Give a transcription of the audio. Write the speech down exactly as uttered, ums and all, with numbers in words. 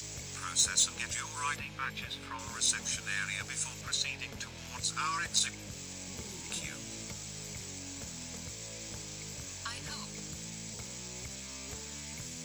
Process and get your I D badges from reception area before proceeding towards our exit. Q. I know.